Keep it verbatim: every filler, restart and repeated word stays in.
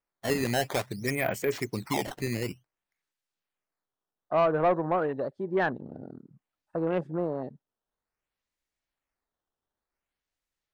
اي موقع في الدنيا اساسي يكون فيه اتش تي ام ال. اه ده برضه م- ده اكيد يعني حاجه مية في المية يعني.